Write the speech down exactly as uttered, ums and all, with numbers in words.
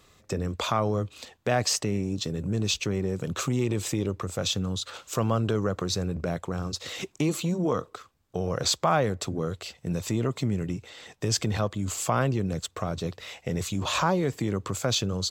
and empower backstage and administrative and creative theater professionals from underrepresented backgrounds. If you work or aspire to work in the theater community, this can help you find your next project. And if you hire theater professionals,